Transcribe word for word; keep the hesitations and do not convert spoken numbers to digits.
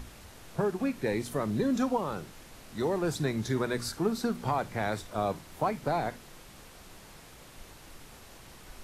Heard weekdays from noon to one. You're listening to an exclusive podcast of Fight Back